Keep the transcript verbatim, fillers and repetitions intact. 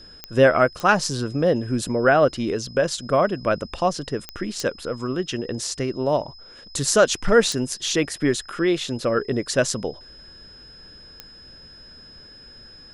There are classes of men whose morality is best guarded by the positive precepts of religion and state law. To such persons, Shakespeare's creations are inaccessible.